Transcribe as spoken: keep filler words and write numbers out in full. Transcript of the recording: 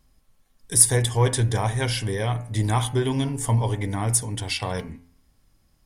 Es fällt heute daher schwer, die Nachbildungen vom Original zu unterscheiden.